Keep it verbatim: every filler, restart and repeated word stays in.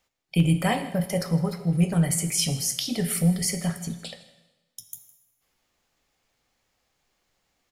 Les détails peuvent être retrouvés dans la section ski de fond de cet article.